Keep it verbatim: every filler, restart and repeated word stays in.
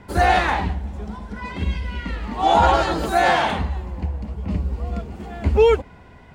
Все! Можу все! Будь!